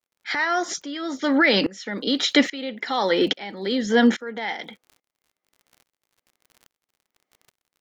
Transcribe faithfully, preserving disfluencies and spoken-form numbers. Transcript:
Hal steals the rings from each defeated colleague and leaves them for dead.